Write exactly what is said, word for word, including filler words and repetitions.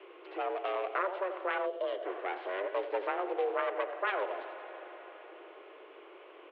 An ultra-quiet air compressor is designed to be one of the quietest